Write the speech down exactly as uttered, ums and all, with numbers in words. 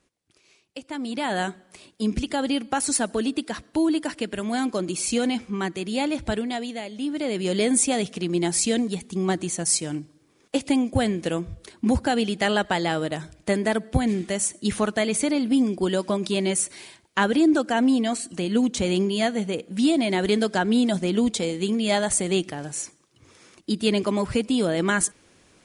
Esta mirada implica abrir pasos a políticas públicas que promuevan condiciones materiales para una vida libre de violencia, discriminación y estigmatización. Este encuentro busca habilitar la palabra, tender puentes y fortalecer el vínculo con quienes, abriendo caminos de lucha y dignidad desde vienen abriendo caminos de lucha y de dignidad hace décadas. Y tienen como objetivo, además,